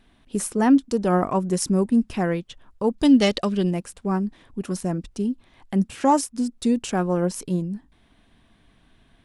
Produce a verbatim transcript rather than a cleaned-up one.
He slammed the door of the smoking carriage, opened that of the next one, which was empty, and thrust the two travelers in.